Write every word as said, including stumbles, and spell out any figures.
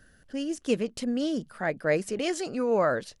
Please give it to me, cried Grace. It isn't yours.